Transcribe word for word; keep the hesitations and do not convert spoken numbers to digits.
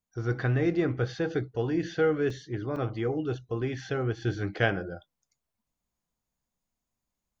The Canadian Pacific Police Service is one of the oldest police services in Canada.